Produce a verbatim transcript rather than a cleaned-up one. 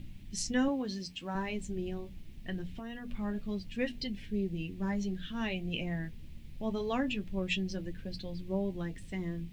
The snow was as dry as meal, and the finer particles drifted freely, rising high in the air, while the larger portions of the crystals rolled like sand.